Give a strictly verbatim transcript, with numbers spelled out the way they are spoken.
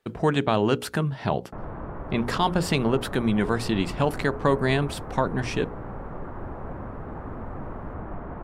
supported by Lipscomb Health, encompassing Lipscomb University's healthcare programs, partnership,